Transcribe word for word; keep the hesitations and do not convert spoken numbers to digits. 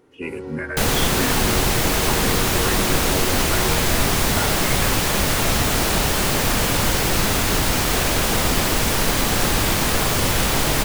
Gated minutes.